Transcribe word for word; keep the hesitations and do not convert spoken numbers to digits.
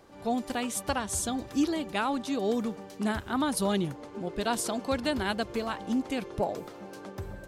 contra a extração ilegal de ouro na Amazônia, uma operação coordenada pela Interpol.